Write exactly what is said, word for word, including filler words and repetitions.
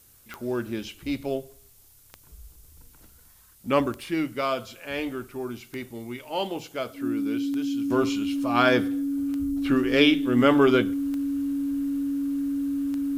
toward his people. Number two, God's anger toward his people. We almost got through this. This is verses five through eight. Remember that